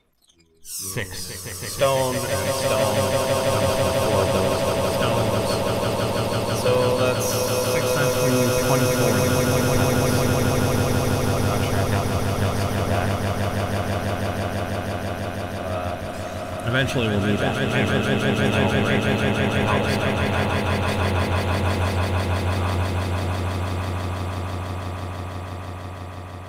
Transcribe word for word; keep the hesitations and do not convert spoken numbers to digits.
Six. Stone. Stone. Four of those stones. So that's six times three, twenty-four. I'm not sure I've got that. Eventually we'll do that.